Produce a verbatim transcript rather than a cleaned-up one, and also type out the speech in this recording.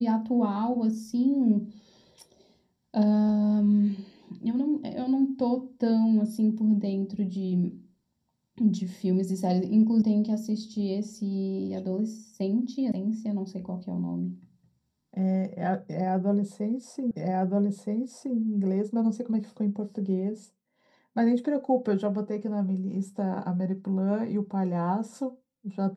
atual, assim, um, eu, não, eu não tô tão, assim, por dentro de, de filmes e séries. Inclusive, tem que assistir esse Adolescente, não sei qual que é o nome. É, é, é adolescência, é adolescência em inglês, mas não sei como é que ficou em português. Mas nem te preocupa, eu já botei aqui na minha lista a Mary Plan e o Palhaço. Já